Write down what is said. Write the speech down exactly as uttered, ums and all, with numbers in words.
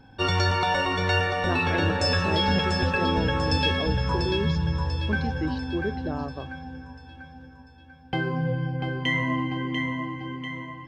Nach einiger Zeit hatte sich der Morgennebel aufgelöst und die Sicht wurde klarer.